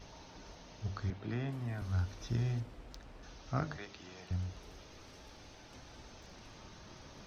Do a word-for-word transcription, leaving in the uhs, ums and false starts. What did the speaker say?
Укрепление ногтей акригелем.